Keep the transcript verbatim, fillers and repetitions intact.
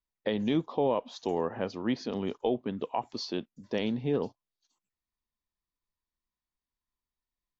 A new Co-op store has recently opened opposite Danehill.